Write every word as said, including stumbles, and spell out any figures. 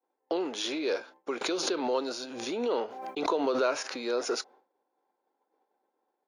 Um dia, porque os demônios vinham incomodar as crianças